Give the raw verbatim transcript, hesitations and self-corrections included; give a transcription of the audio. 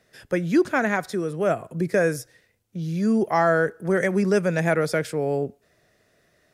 But you kind of have to as well, because you are, we're, we live in a heterosexual